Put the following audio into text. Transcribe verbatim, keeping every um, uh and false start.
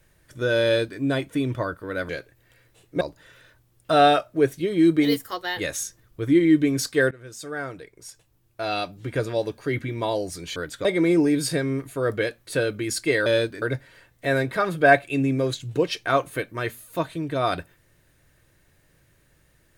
the night theme park or whatever. Uh, with Yu Yu being... It is called that. Yes. With Yu Yu being scared of his surroundings. Uh, because of all the creepy malls and shit. Megami leaves him for a bit to be scared, and then comes back in the most butch outfit. My fucking god.